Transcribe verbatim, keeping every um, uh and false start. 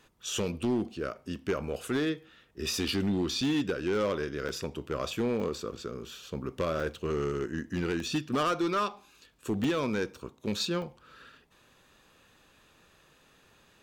son dos qui a hyper morflé, et ses genoux aussi. D'ailleurs, les, les récentes opérations, ça ne semble pas être une réussite. Maradona, il faut bien en être conscient,